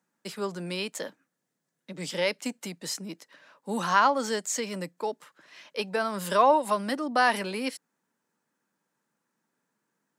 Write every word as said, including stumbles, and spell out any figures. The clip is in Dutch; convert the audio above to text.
zich wilde meten. Ik begrijp die types niet. Hoe halen ze het zich in de kop? Ik ben een vrouw van middelbare leeftijd.